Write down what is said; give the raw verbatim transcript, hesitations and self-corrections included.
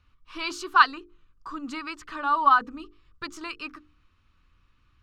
ਹੇ ਸ਼ੇਫਾਲੀ, ਖੂੰਜੇ ਵਿੱਚ ਖੜ੍ਹਾ ਉਹ ਆਦਮੀ ਪਿਛਲੇ ਇੱਕ